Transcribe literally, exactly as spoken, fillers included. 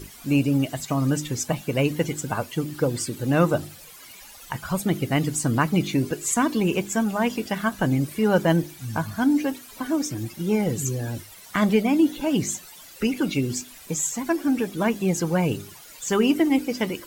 leading astronomers to speculate that it's about to go supernova. A cosmic event of some magnitude, but sadly it's unlikely to happen in fewer than one hundred thousand years. Yeah. And in any case, Betelgeuse is seven hundred light-years away, so even if it had